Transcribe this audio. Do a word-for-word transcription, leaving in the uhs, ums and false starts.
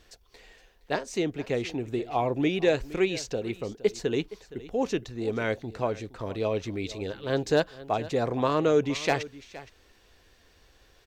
That's the implication of the Armida three study from Italy, reported to the American College of Cardiology meeting in Atlanta by Germano Di Sciascia.